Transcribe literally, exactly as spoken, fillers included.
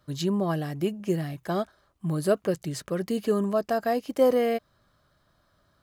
म्हजीं मोलादीक गिरायकां म्हजो प्रतिस्पर्धी घेवन वता काय कितें रे?